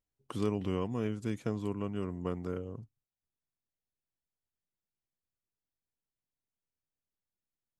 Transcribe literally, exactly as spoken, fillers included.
Güzel oluyor ama evdeyken zorlanıyorum ben de ya.